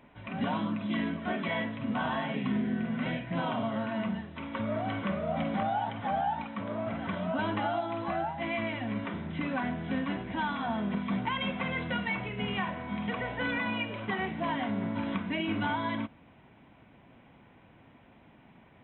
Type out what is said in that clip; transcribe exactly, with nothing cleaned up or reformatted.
Don't you forget my unicorn. Well, Noah failed to answer the call, and he finished up making the yacht. This is the rain, said time. But he bought